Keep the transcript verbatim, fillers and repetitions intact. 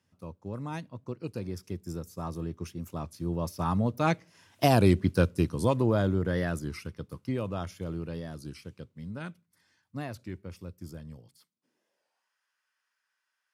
a kormány, akkor öt egész két százalékos inflációval számolták, erre építették az adó előrejelzéseket, a kiadási előrejelzéseket, mindent. Na, ez képes lett tizennyolc.